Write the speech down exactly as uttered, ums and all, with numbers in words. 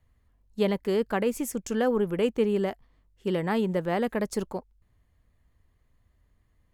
எனக்கு கடைசி சுற்றுல ஒரு விடை தெரியல, இல்லனா இந்த வேல கிடைச்சிருக்கும்.